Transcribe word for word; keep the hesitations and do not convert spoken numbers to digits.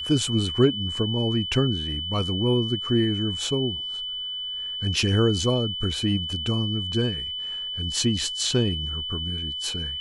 This was written from all eternity by the will of the Creator of souls. And Scheherazade perceived the dawn of day, and ceased saying her permitted say.